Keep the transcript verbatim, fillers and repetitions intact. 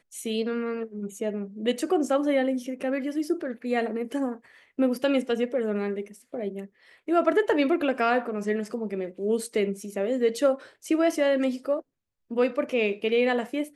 Sí, no mames, demasiado. De hecho, cuando estábamos allá le dije que, a ver, yo soy súper fría, la neta. Me gusta mi espacio personal de que esté por allá. Digo, aparte también porque lo acabo de conocer, no es como que me gusten, sí, ¿sabes? De hecho, sí voy a Ciudad de México, voy porque quería ir a la fiesta.